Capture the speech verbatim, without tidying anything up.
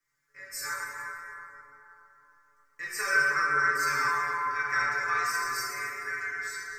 Inside of hardware itself, I've got devices and printers.